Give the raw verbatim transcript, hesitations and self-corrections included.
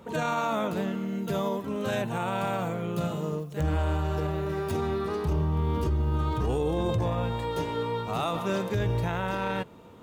Darling, don't let our love die. Oh, what of the good times